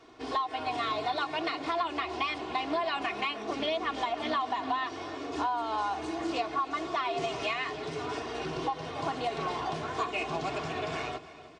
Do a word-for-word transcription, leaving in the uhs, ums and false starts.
เราเป็นยังไงแล้วเราก็หนักถ้าเราหนักแน่นในเมื่อเราหนักแน่นคุณไม่ได้ทำอะไรให้เราแบบว่าเออเสียความมั่นใจอะไรอย่างเงี้ยคนเดียวอยู่แล้วส่วนใหญ่เขาก็จะมีปัญหา